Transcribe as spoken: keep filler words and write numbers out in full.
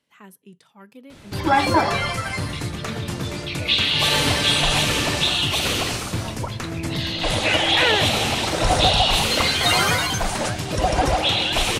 has a targeted